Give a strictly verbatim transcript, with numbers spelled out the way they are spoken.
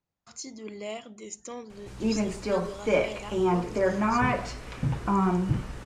even still thick, and they're not um,